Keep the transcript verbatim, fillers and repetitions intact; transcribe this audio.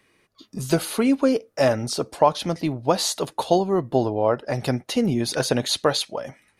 The freeway ends approximately west of Culver Boulevard and continues as an expressway.